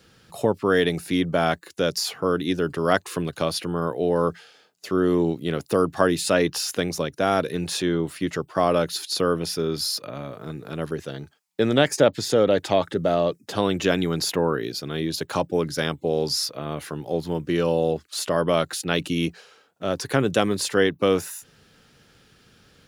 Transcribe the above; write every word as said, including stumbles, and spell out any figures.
incorporating feedback that's heard either direct from the customer or through, you know, third-party sites, things like that, into future products, services, uh, and, and everything. In the next episode, I talked about telling genuine stories, and I used a couple examples uh, from Oldsmobile, Starbucks, Nike, uh, to kind of demonstrate both